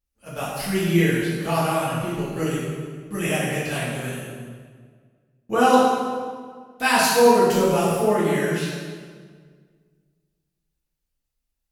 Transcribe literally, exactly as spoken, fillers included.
about three years. It caught on, and people really, really had a good time doing it. Well, fast forward to about four years,